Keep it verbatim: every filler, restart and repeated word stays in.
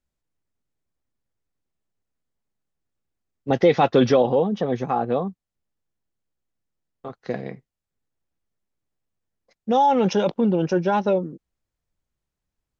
Ma te hai fatto il gioco? Ci hai mai giocato? Ok. No, non c'ho, appunto, non ci ho giocato.